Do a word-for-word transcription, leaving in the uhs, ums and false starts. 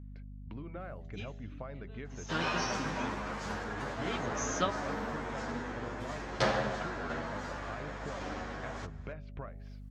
Blue Nile can help you find the gift that so at the best price.